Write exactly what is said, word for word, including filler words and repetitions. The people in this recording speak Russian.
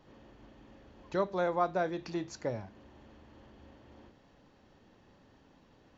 теплая вода ветлицкая